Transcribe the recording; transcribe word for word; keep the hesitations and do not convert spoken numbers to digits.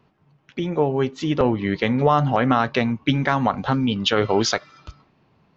邊個會知道愉景灣海馬徑邊間雲吞麵最好食